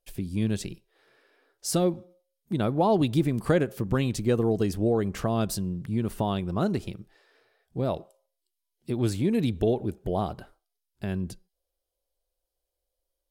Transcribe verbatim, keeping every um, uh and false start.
for unity. So, you know, while we give him credit for bringing together all these warring tribes and unifying them under him, well, it was unity bought with blood. And